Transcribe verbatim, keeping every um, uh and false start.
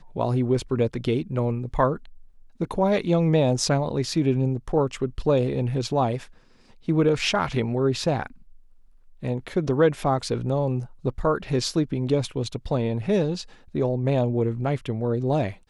while he whispered at the gate, knowing the part. The quiet young man silently seated in the porch would play in his life. He would have shot him where he sat. And could the Red Fox have known the part his sleeping guest was to play in his, the old man would have knifed him where he lay.